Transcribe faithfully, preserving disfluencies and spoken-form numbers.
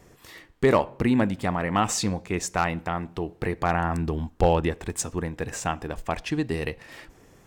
Però prima di chiamare Massimo, che sta intanto preparando un po' di attrezzatura interessante da farci vedere,